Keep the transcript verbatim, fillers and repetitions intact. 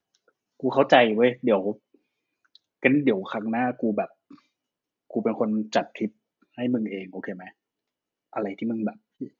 กูเข้าใจเว้ยเดี๋ยวกันเดี๋ยวครั้งหน้ากูแบบกูเป็นคนจัดทริปให้มึงเองโอเคไหมอะไรที่มึงแบบ